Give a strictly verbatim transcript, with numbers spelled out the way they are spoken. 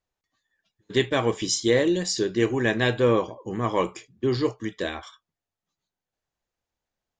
Le départ officiel se déroule à Nador au Maroc deux jours plus tard.